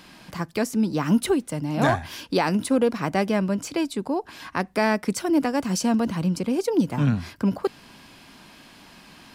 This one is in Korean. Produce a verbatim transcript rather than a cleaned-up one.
닦였으면 양초 있잖아요. 네. 양초를 바닥에 한번 칠해주고 아까 그 천에다가 다시 한번 다림질을 해줍니다. 음. 그럼 코